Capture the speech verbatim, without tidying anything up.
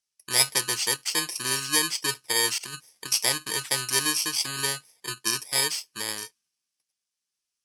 Nach der Besetzung Schlesiens durch Preußen entstanden evangelische Schule und Bethaus neu.